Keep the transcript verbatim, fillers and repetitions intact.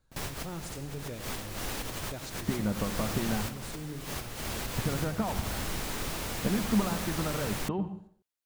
Siinä tota, siinä. Siellä siellä kaupassa. Ja nyt kun me lähdettiin tuonne reissuun,